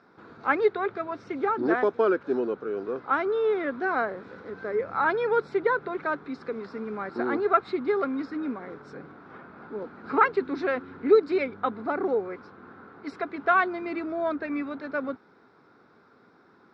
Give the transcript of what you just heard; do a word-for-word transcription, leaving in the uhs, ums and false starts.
Они только вот сидят, не да. попали к нему на прием, да? Они, да, это, они вот сидят, только отписками занимаются. Mm. Они вообще делом не занимаются. Вот. Хватит уже людей обворовывать. И с капитальными ремонтами, вот это вот.